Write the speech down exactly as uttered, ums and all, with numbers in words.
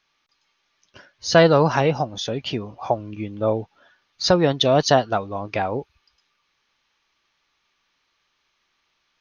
細佬喺洪水橋鴻源路收養左一隻流浪狗